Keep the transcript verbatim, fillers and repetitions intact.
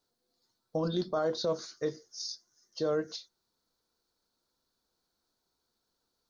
Only parts of its church.